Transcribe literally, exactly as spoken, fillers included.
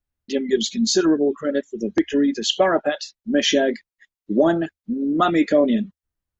Jim gives considerable credit for the victory to Sparapet, Meshag, one Mamikonian.